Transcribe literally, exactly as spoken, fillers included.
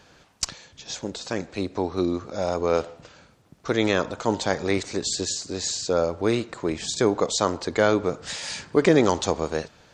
Just want to thank people who uh, were putting out the contact leaflets this, this uh, week. We've still got some to go, but we're getting on top of it.